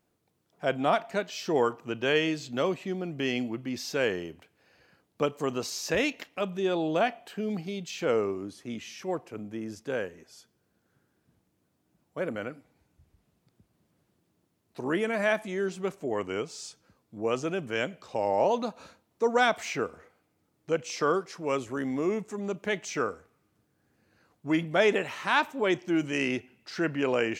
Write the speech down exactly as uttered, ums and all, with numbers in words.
had not cut short the days no human being would be saved, but for the sake of the elect whom he chose, he shortened these days. Wait a minute. Three and a half years before this was an event called the rapture. The church was removed from the picture. We made it halfway through the tribulation.